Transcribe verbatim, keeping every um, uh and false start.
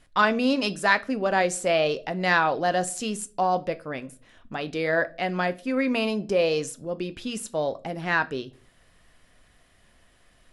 I mean exactly what I say, and now let us cease all bickerings, my dear, and my few remaining days will be peaceful and happy.